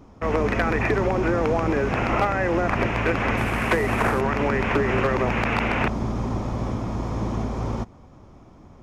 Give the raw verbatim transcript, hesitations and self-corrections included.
Roeville County, Shooter one zero one is high left base for runway three, Roeville.